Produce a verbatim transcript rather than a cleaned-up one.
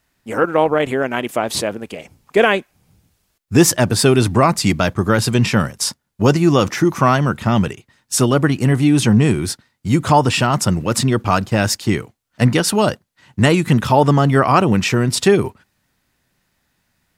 You heard it all right here on ninety-five point seven The Game. Good night. This episode is brought to you by Progressive Insurance. Whether you love true crime or comedy, celebrity interviews or news, you call the shots on what's in your podcast queue. And guess what? Now you can call them on your auto insurance too.